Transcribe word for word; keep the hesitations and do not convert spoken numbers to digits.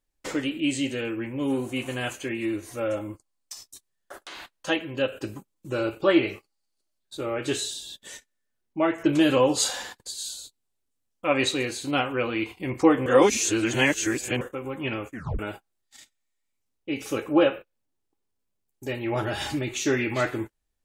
pretty easy to remove even after you've um, tightened up the, the plating. So I just mark the middles. It's, obviously, it's not really important. Scissors and extras, but what, you know, if you're on a eight foot whip, then you want to make sure you mark them